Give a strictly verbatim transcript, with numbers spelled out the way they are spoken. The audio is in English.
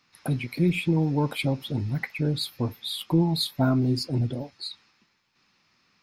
Educational workshops and lectures for schools, families and adults.